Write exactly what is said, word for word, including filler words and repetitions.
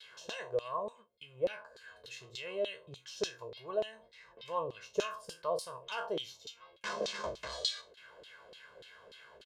czego i jak to się dzieje i czy w ogóle wolnościowcy to są ateiści.